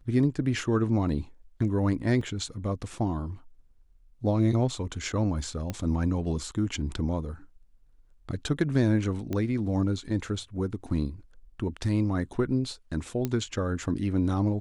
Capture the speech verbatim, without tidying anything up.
beginning to be short of money and growing anxious about the farm, longing also to show myself and my noble escutcheon to mother. I took advantage of Lady Lorna's interest with the Queen to obtain my acquittance and full discharge from even nominal